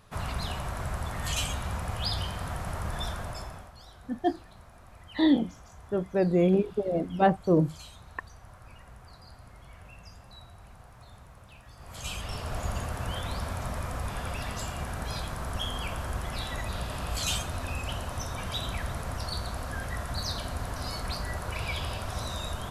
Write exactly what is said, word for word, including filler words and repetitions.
Súper dijiste, vas tú.